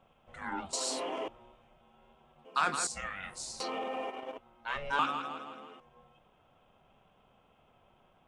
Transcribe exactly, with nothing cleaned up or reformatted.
Girls. I'm serious. I'm not.